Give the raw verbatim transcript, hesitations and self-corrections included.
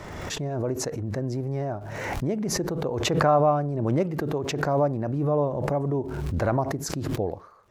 velice intenzivně a někdy se toto očekávání, nebo někdy toto očekávání nabývalo opravdu dramatických poloh.